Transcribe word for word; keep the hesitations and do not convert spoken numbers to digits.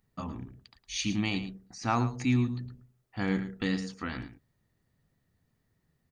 Um, she made solitude her best friend.